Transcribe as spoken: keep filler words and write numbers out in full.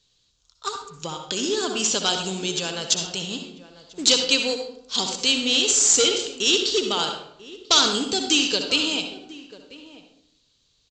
آپ واقعی آبی سواریوں میں جانا چاہتے ہیں جبکہ وہ ہفتے میں صرف ایک ہی بار پانی تبدیل کرتے ہیں؟